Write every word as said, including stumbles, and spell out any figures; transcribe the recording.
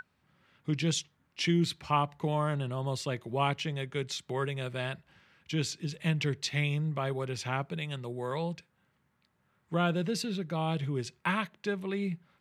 who just chews popcorn and almost like watching a good sporting event, just is entertained by what is happening in the world. Rather, this is a God who is actively